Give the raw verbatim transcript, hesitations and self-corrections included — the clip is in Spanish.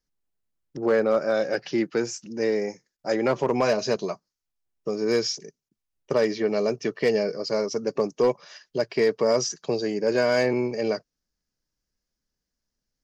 Bueno, a- aquí pues de, hay una forma de hacerla. Entonces es tradicional antioqueña, o sea, de pronto la que puedas conseguir allá en, en la